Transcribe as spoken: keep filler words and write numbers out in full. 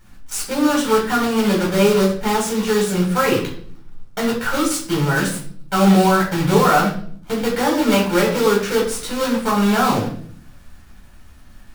Steamers were coming into the bay with passengers and freight, and the coast steamers, Elmore and Dora, had begun to make regular trips to and from Nome.